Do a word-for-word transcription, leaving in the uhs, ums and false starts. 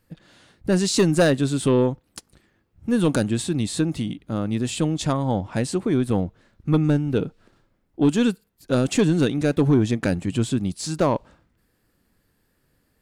但是现在就是说，那种感觉是你身体呃你的胸腔哦，还是会有一种闷闷的。我觉得呃确诊者应该都会有一些感觉，就是你知道